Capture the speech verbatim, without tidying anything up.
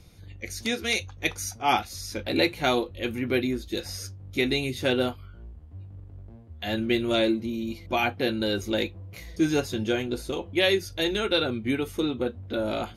Excuse me, X us. I like how everybody is just killing each other. And meanwhile, the bartender is like, she's just enjoying the soap. Guys, I know that I'm beautiful, but uh,